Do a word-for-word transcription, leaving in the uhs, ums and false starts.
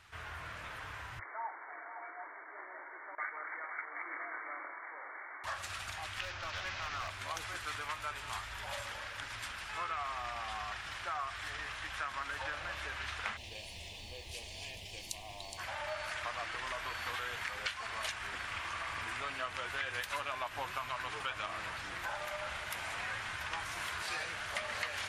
Aspetta, aspetta un attimo, aspetta, devo andare in macchina. Ora si sta, si stava leggermente riprendendo, leggermente, ma ho parlato con la dottoressa, adesso guardi, bisogna vedere, ora la portano all'ospedale.